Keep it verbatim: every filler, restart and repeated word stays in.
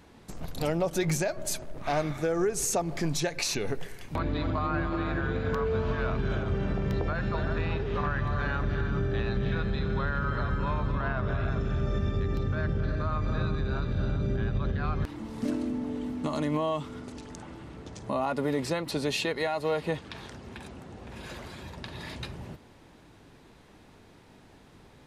They're not exempt, and there is some conjecture. twenty-five meters from the ship. Specialties are exempt and should beware of low gravity. Expect some dizziness and look out. Not anymore. Well, I'd have been exempt as a shipyard worker.